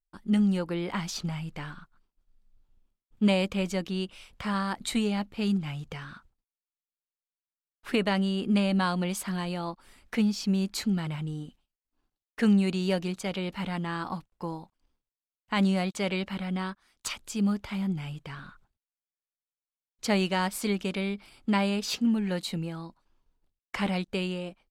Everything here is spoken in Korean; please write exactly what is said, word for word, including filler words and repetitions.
능욕을 아시나이다. 내 대적이 다 주의 앞에 있나이다. 회방이 내 마음을 상하여 근심이 충만하니 긍휼히 여길 자를 바라나 없고 안위할 자를 바라나 찾지 못하였나이다. 저희가 쓸개를 나의 식물로 주며 갈할 때에